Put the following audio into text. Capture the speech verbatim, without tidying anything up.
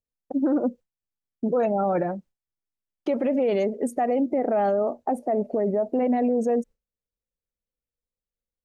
Bueno, ahora, ¿qué prefieres? ¿Estar enterrado hasta el cuello a plena luz del